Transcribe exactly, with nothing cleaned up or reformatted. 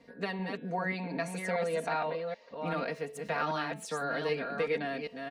than worrying necessarily about, you know, if it's balanced or are they, they going to